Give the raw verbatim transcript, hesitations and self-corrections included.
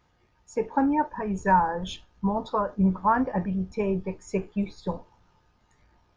Ses premiers paysages montrent une grande habileté d'exécution.